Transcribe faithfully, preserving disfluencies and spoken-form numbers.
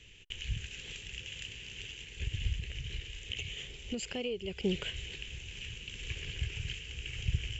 Ну, скорее для книг.